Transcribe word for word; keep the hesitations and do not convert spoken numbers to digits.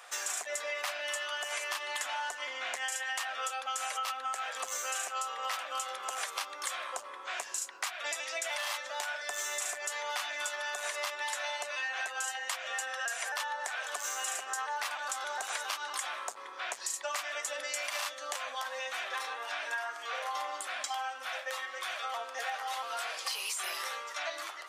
Jason.